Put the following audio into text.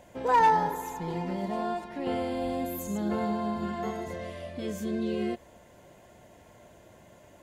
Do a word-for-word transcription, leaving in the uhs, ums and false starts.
The spirit of Christmas is in you.